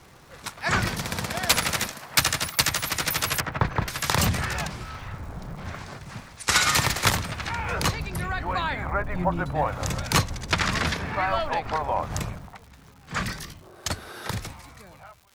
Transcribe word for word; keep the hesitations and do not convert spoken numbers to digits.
Taking direct fire. Ready for deployment. Reloading. For launch.